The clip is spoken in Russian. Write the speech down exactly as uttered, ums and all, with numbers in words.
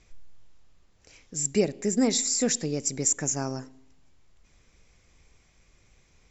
сбер ты знаешь все что я тебе сказала